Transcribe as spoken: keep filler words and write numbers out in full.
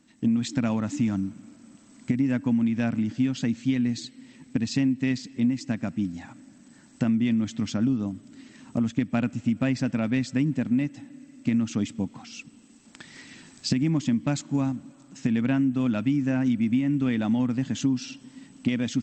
en nuestra oración, querida comunidad religiosa y fieles presentes en esta capilla. También nuestro saludo a los que participáis a través de Internet, que no sois pocos. Seguimos en Pascua celebrando la vida y viviendo el amor de Jesús, que resucitó